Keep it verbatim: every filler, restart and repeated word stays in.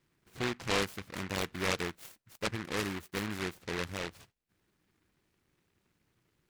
Full course of antibiotics. Stopping early is dangerous for your health.